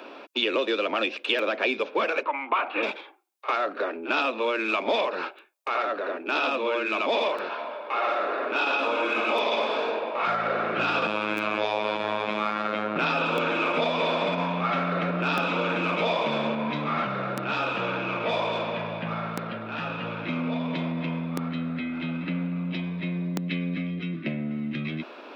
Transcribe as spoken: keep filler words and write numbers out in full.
Y el odio de la mano izquierda ha caído fuera de combate. Ha ganado el amor. Ha ganado el amor. Ha ganado el amor. Ha ganado el amor. Ha ganado el amor. Ha ganado el amor. Ha ganado el amor. Ha ganado el amor.